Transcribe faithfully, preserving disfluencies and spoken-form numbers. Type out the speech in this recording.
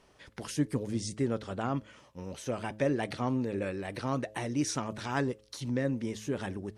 Pour ceux qui ont visité Notre-Dame, on se rappelle la grande, la, la grande allée centrale qui mène bien sûr à l'hôtel.